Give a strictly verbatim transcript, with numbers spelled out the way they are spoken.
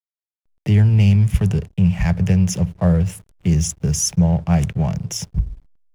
Their name for the inhabitants of Earth is the Small-Eyed Ones.